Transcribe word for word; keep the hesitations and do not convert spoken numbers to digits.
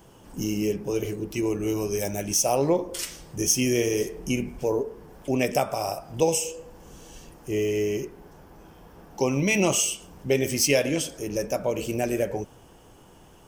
y el Poder Ejecutivo, luego de analizarlo, decide ir por una etapa dos, eh, con menos beneficiarios. La etapa original era con